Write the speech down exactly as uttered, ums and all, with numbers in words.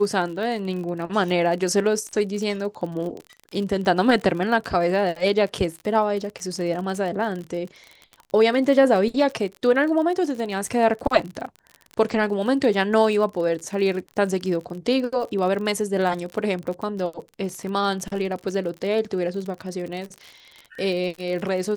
acusando de ninguna manera, yo se lo estoy diciendo como intentando meterme en la cabeza de ella, qué esperaba ella que sucediera más adelante. Obviamente ella sabía que tú en algún momento te tenías que dar cuenta, porque en algún momento ella no iba a poder salir tan seguido contigo, iba a haber meses del año, por ejemplo, cuando ese man saliera pues del hotel, tuviera sus vacaciones, eh, redes